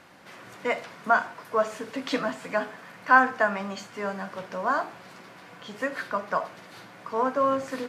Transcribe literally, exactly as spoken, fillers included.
でまあここはすっときますが、変わるために必要なことは気づくこと、行動する